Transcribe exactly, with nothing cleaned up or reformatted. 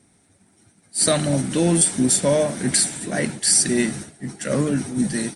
Some of those who saw its flight say it traveled with a